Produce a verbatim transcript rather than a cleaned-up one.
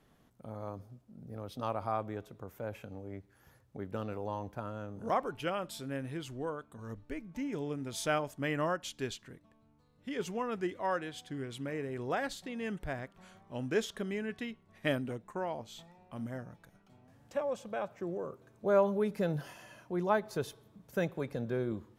Uh, you know, it's not a hobby, it's a profession. We, we've done it a long time. Robert Johnson and his work are a big deal in the South Main Arts District. He is one of the artists who has made a lasting impact on this community and across America. Tell us about your work. Well, we can, we like to think we can do